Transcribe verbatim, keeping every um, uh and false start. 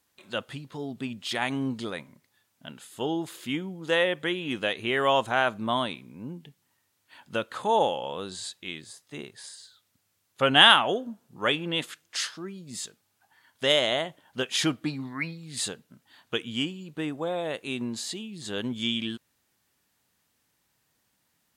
the people be jangling, and full few there be that hereof have mind. The cause is this: for now reigneth treason, there that should be reason, but ye beware in season, ye